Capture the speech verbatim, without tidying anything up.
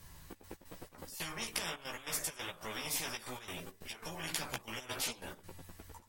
Se ubica al noroeste de la provincia de Hubei, República Popular China.